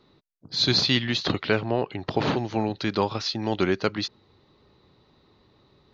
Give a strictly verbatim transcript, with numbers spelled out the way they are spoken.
Ceci illustre clairement une profonde volonté d'enracinement de l'établissement.